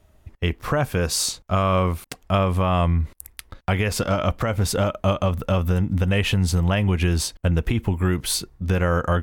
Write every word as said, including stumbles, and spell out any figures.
a preface of of um I guess a, a preface of of, of the, the nations and languages and the people groups that are, are